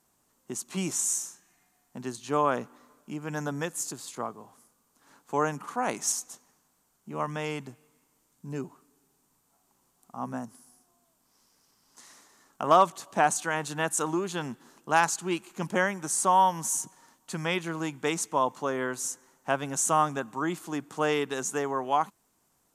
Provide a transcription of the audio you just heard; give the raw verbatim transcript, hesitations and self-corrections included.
his peace and his joy, even in the midst of struggle. For in Christ you are made new. Amen. I loved Pastor Anjanette's allusion last week, comparing the Psalms to Major League Baseball players having a song that briefly played as they were walking.